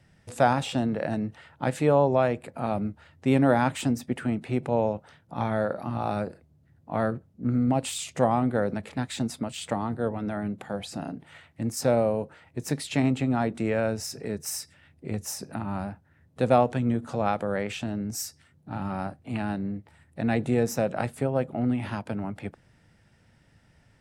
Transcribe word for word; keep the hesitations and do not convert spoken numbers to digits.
fashioned, and I feel like um, the interactions between people are uh, are much stronger, and the connection's much stronger when they're in person. And so it's exchanging ideas, it's it's uh, developing new collaborations, uh, and and ideas that I feel like only happen when people